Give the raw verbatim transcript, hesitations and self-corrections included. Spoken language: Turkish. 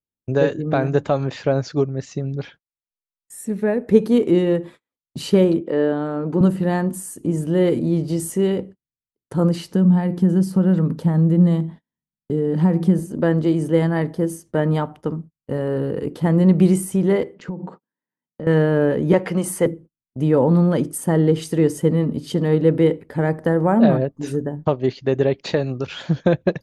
Ben de, Dediğim ben gibi. de tam bir Fransız gurmesiyimdir. Süper. Peki e, şey e, bunu Friends izleyicisi tanıştığım herkese sorarım. Kendini e, herkes bence izleyen herkes ben yaptım. E, kendini birisiyle çok e, yakın hissediyor. Onunla içselleştiriyor. Senin için öyle bir karakter var mı Evet. dizide? Tabii ki de direkt Chandler.